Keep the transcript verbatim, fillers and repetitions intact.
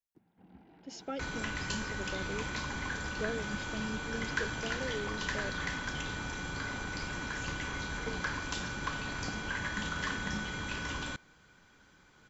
Despite the absence of a body, Wallenstein believes that Valerie is dead.